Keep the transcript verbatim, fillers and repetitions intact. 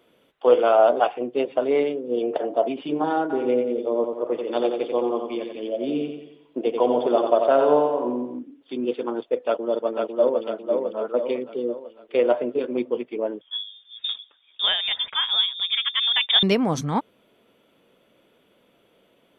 pues la, la gente sale encantadísima de los profesionales que son los guías que hay ahí, de cómo se lo han pasado. Un fin de semana espectacular, espectacular, espectacular. La verdad que, que, que la gente es muy positiva en eso. Entendemos, ¿no?